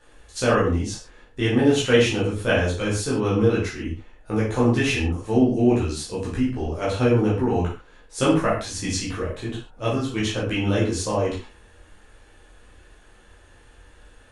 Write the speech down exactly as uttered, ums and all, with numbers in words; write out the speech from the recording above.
ceremonies, the administration of affairs both civil and military, and the condition of all orders of the people at home and abroad. Some practices he corrected, others which had been laid aside